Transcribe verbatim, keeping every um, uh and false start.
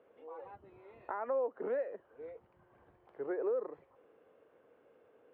Anu, gerik. Gerik lur.